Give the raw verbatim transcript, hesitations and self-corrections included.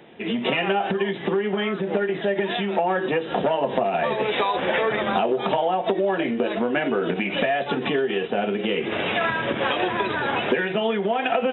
If you cannot produce three wings in thirty seconds, you are disqualified. I will call out the warning, but remember to be fast and furious out of the gate. There is only one other